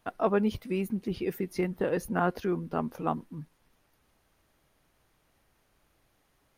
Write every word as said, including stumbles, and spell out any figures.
aber nicht wesentlich effizienter als Natrium-Dampflampen.